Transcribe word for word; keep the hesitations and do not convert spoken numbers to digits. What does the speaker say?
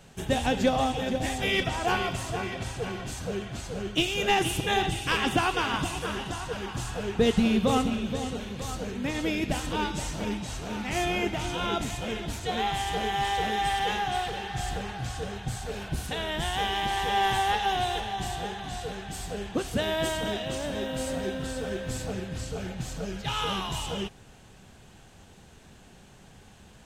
در جانب میبرم این اسم اعظم است به دیوان نمیدم نمیدم حسین